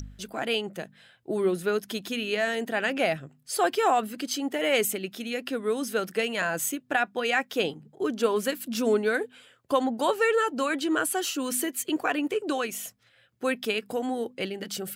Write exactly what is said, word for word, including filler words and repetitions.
de quarenta. O Roosevelt que queria entrar na guerra. Só que é óbvio que tinha interesse. Ele queria que o Roosevelt ganhasse para apoiar quem? O Joseph Júnior como governador de Massachusetts em quarenta e dois. Porque, como ele ainda tinha